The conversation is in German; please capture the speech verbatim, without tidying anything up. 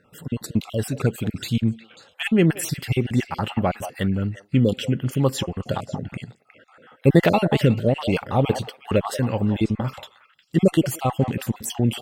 von unserem dreißigköpfigen Team werden wir mit C-Table die Art und Weise ändern, wie Menschen mit Informationen und Daten umgehen. Denn egal in welcher Branche ihr arbeitet oder was ihr in eurem Leben macht, immer geht es darum, Informationen zu